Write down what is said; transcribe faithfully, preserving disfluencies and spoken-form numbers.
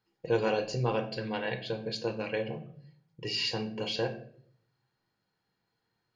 El garatge i magatzem annex a aquesta darrera, de seixanta-set.